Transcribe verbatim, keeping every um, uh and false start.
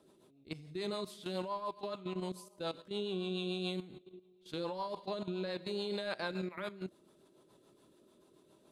اهدنا الصراط المستقيم صراط الذين أنعمت